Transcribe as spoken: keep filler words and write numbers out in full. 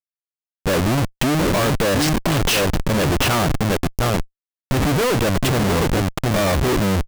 that we do our best each and every time. And every time. If you've ever done a turn rope, uh, Horton